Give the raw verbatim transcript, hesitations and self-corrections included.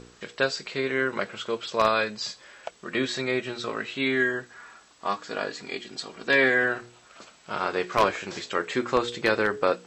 Shift desiccator, microscope slides, reducing agents over here, oxidizing agents over there. Uh, they probably shouldn't be stored too close together, but